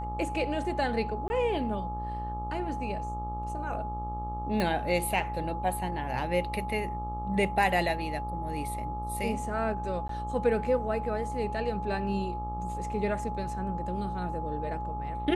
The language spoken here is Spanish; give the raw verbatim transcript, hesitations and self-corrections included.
es que no esté tan rico. Bueno, hay más días, no pasa nada. No, exacto, no pasa nada. A ver qué te depara la vida, como dicen. Sí. Exacto. Jo, pero qué guay que vayas a ir a Italia en plan y... Uf, es que yo ahora estoy pensando en que tengo unas ganas de volver a comer.